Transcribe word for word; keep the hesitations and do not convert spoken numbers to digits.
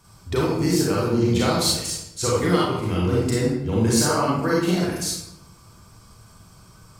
Don't visit other leading job sites. So if you're not looking on LinkedIn, you'll miss out on great candidates.